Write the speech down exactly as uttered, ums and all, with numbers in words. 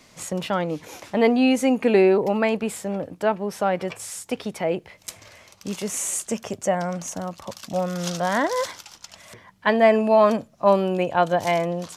nice and shiny. And then using glue or maybe some double-sided sticky tape, you just stick it down. So I'll pop one there and then one on the other end.